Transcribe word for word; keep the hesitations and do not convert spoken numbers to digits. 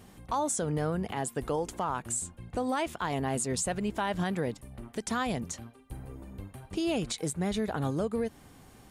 also known as the Gold Fox, the Life Ionizer seventy-five hundred, the Tiant. pH is measured on a logarithm